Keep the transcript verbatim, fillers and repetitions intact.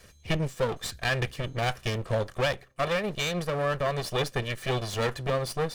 Hidden Folks, and a cute math game called Greg. Are there any games that weren't on this list that you feel deserve to be on this list?